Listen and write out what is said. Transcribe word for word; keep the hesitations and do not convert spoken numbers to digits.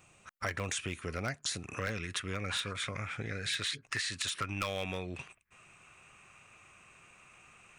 I don't speak with an accent, really, to be honest. So, so you know, it's just this is just a normal